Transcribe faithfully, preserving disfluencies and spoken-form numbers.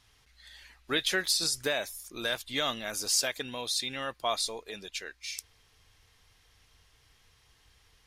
Richard's death left Young as the second most senior apostle in the church.